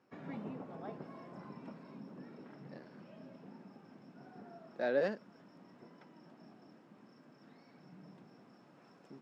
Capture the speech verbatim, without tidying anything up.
For you, the light. Yeah. That it?